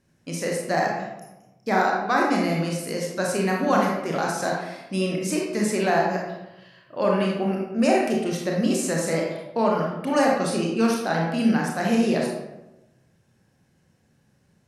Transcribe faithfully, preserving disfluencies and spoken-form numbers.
ja vaimenemisesta siinä huonetilassa, niin sitten sillä on niin kuin merkitystä, missä se on. Tuleeko jostain pinnasta heijastuu